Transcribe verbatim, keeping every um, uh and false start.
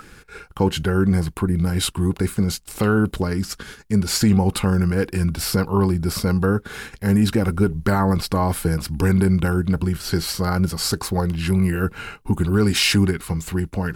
Coach Durden has a pretty nice group. They finished third place in the S E M O tournament in December, early December, and he's got a good balanced offense. Brendan Durden, I believe is his son, is a six one junior who can really shoot it from three-point